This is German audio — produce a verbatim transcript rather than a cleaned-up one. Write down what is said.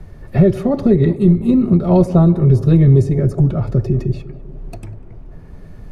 Er hält Vorträge im In- und Ausland und ist regelmäßig als Gutachter tätig.